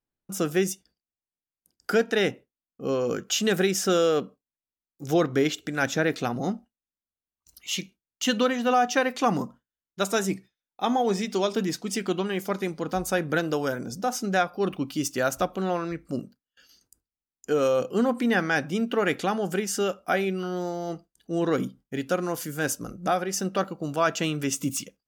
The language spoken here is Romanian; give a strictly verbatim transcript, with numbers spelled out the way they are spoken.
să vezi către uh, cine vrei să vorbești prin acea reclamă și ce dorești de la acea reclamă. De asta zic, am auzit o altă discuție că, domnule, e foarte important să ai brand awareness. Da, sunt de acord cu chestia asta până la un anumit punct. Uh, în opinia mea, dintr-o reclamă vrei să ai un, un R O I, return of investment, da? Vrei să întoarcă cumva acea investiție.